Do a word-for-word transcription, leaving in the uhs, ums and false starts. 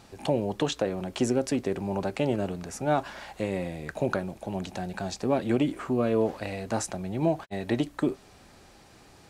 トーンを落としたような傷がついているものだけになるんですが、えー、今回のこのギターに関してはより風合いを出すためにもレリック